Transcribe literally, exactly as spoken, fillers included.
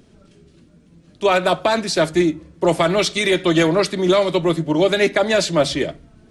Του ανταπάντησε αυτή, προφανώς κύριε, το γεγονός ότι μιλάω με τον Πρωθυπουργό δεν έχει καμιά σημασία.